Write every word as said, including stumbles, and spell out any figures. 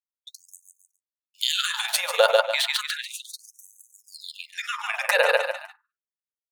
രുചിയുള്ള